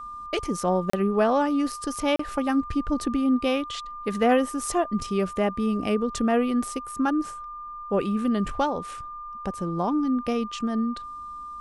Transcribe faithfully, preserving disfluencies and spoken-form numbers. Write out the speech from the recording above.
It is all very well, I used to say, for young people to be engaged, if there is a certainty of their being able to marry in six months, or even in twelve. But a long engagement...